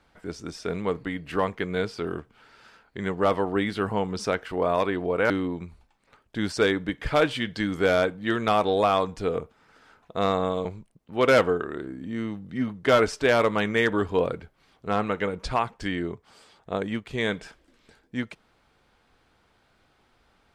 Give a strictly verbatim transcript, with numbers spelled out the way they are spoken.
This is sin, whether it be drunkenness or, you know, revelries or homosexuality, whatever. To, to say because you do that, you're not allowed to, uh, whatever. You you got to stay out of my neighborhood, and I'm not going to talk to you. Uh, you can't. You.